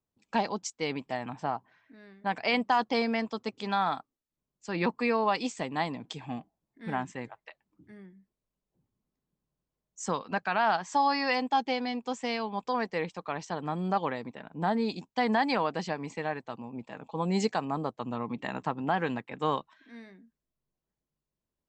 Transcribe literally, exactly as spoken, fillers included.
一回落ちてみたいなさ、うん、なんかエンターテインメント的なそういう抑揚は一切ないのよ基本、うん、フランス映画って、うん、そうだからそういうエンターテインメント性を求めてる人からしたらなんだこれみたいな、何一体何を私は見せられたのみたいな、このにじかん何だったんだろうみたいな多分なるんだけど、うん